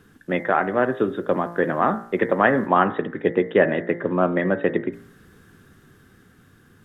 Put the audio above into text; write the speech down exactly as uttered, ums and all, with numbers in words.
මේක අනිවාර්ය සුදුසුකමක් වෙනවා. ඒක තමයි මාන් සර්ටිෆිකේට් එක කියන්නේ. ඒත් එක්කම මෙම සර්ටිෆිකේට්